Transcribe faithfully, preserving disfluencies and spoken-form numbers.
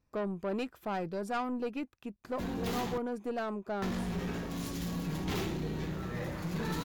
कंपनीक फायदो जावन लेगीत कितलो उणो बोनस दिला आमकां.